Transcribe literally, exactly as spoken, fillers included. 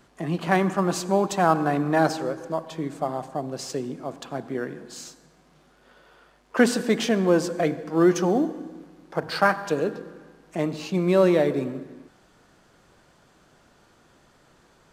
And he came from a small town named Nazareth, not too far from the Sea of Tiberias. Crucifixion was a brutal, protracted, and humiliating